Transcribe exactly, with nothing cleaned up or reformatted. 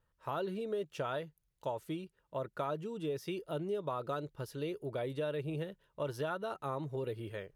हाल ही में चाय, कॉफ़ी और काजू जैसी अन्य बागान फसलें उगाई जा रही हैं और ज़्यादा आम हो रही हैं।